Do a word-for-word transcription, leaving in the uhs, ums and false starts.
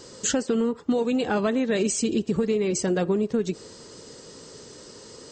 شصت و نه معاون اول رئیس اتحاد نویسندگان تاجیک